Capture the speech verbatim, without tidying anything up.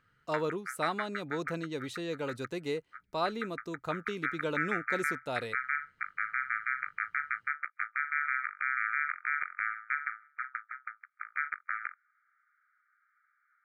ಅವರು ಸಾಮಾನ್ಯ ಬೋಧನೆಯ ವಿಷಯಗಳ ಜೊತೆಗೆ ಪಾಲಿ ಮತ್ತು ಖಮ್ಟಿ ಲಿಪಿಗಳನ್ನೂ ಕಲಿಸುತ್ತಾರೆ.